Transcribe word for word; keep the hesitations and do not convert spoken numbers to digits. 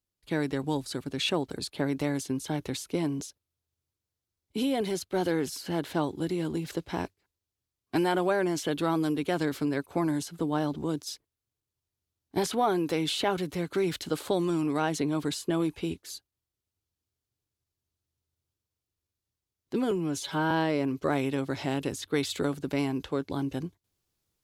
carried their wolves over their shoulders, carried theirs inside their skins. He and his brothers had felt Lydia leave the pack, and that awareness had drawn them together from their corners of the wild woods. As one, they shouted their grief to the full moon rising over snowy peaks. The moon was high and bright overhead as Grace drove the band toward London.